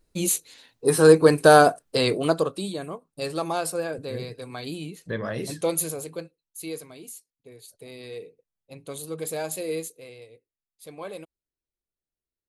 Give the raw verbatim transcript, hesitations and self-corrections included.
maíz es, haz de cuenta, eh, una tortilla, ¿no? Es la masa de, de- de maíz. De maíz. Entonces, hace cuenta, sí, es de maíz. Este, entonces lo que se hace es, eh, se muele, ¿no?